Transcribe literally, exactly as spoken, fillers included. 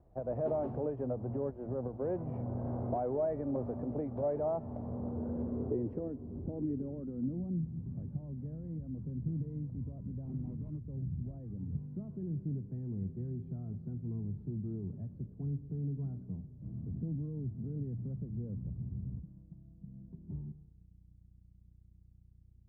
Had a head-on collision at the Georges River Bridge. My wagon was a complete write-off. The insurance told me to order a new one. I called Gary, and within two days he brought me down an identical wagon. Drop in and see the family at Gary Shaw's Central Nova Subaru, exit twenty-three, New Glasgow. The Subaru is really a terrific vehicle.